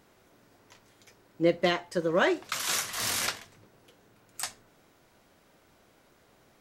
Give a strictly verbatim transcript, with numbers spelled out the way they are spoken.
knit back to the right,